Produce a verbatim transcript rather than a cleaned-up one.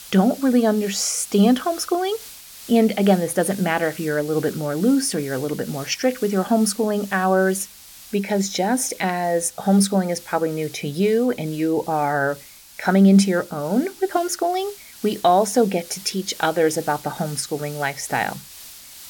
don't really understand homeschooling. And again, this doesn't matter if you're a little bit more loose or you're a little bit more strict with your homeschooling hours, because just as homeschooling is probably new to you and you are coming into your own with homeschooling, we also get to teach others about the homeschooling lifestyle.